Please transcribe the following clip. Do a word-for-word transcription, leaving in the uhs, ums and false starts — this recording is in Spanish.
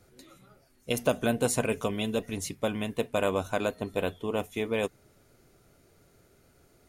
Esta planta se recomienda principalmente para bajar la temperatura, fiebre o dolor.